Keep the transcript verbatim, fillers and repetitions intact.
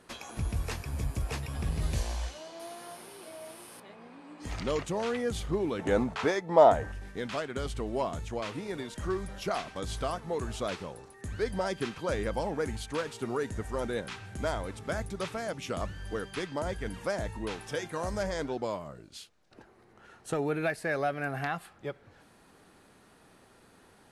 Notorious hooligan Big Mike invited us to watch while he and his crew chop a stock motorcycle. Big Mike and Clay have already stretched and raked the front end. Now it's back to the fab shop where Big Mike and Vac will take on the handlebars. So what did I say, eleven and a half? Yep.